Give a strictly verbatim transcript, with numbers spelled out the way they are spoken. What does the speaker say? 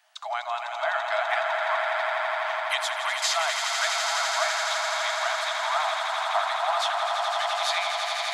going on in America and the world. It's a great site with many great writers, including Ramsey Noureddin, Harvey Wasserman, Ricky Z.